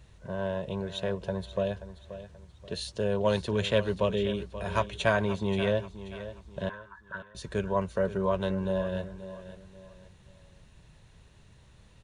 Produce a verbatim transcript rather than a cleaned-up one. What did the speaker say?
uh, English table tennis player. Just uh, wanting to wish everybody a happy Chinese New Year. Uh, it's a good one for everyone, and uh,